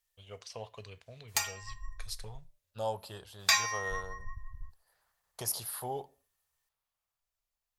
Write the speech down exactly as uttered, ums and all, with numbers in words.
Il va pas savoir quoi de répondre, il va dire vas-y, casse-toi. Non, ok, je vais dire euh, qu'est-ce qu'il faut